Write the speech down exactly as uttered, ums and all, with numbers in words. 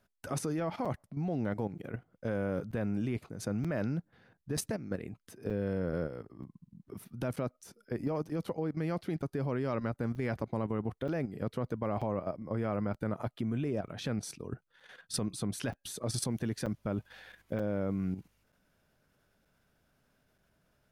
alltså jag har hört många gånger uh, den liknelsen, men det stämmer inte. Uh, därför att jag, jag tror, men jag tror inte att det har att göra med att den vet att man har varit borta länge. Jag tror att det bara har att göra med att den ackumulerar känslor som, som släpps. Alltså som till exempel um,